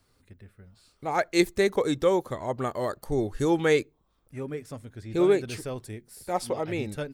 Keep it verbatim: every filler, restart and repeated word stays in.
make a difference. Like if they got Udoka, I'm like, all right, cool. He'll make. He'll make something because he he'll make the tr- Celtics. That's what I mean. He turned